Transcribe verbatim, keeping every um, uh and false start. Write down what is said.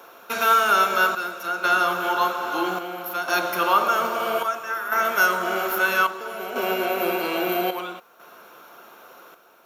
ما ابتلاه ربه فأكرمه ونعمه فيقول